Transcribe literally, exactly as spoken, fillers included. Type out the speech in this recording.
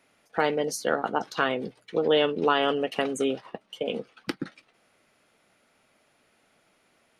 Prime Minister at that time, William Lyon Mackenzie King.